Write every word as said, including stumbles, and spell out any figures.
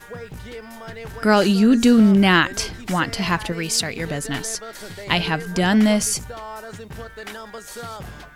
Girl, you do not want to have to restart your business. I have done this